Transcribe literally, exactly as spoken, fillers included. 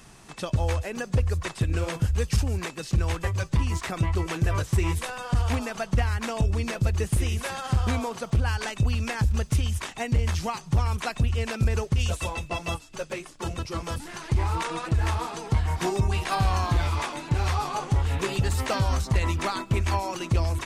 to all, and the bigger bitch you know. The true niggas know that the peace come through and never cease. We never die, no, we never decease. We multiply like we mathematics, and then drop bombs like we in the Middle East. The bomb bomber, the bass boom drummer. Y'all know who we are. We the stars, steady rocking all of y'all's